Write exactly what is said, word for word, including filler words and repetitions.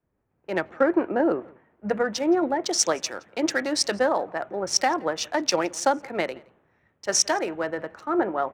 In a prudent move, the Virginia legislature introduced a bill that will establish a joint subcommittee to study whether the Commonwealth